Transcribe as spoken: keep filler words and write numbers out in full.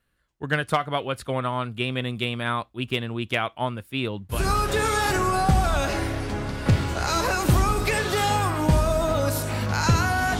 We're going to talk about what's going on game in and game out, week in and week out on the field. But